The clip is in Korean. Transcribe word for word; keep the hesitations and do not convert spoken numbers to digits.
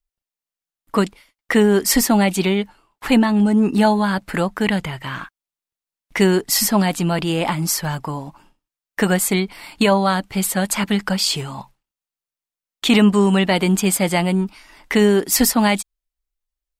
곧 그 수송아지를 회막문 여호와 앞으로 끌어다가 그 수송아지 머리에 안수하고 그것을 여호와 앞에서 잡을 것이요. 기름 부음을 받은 제사장은 그 수송아지